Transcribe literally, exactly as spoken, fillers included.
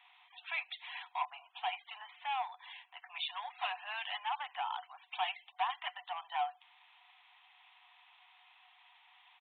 stripped while being placed in a cell. The Commission also heard another guard was placed back at the Don Dale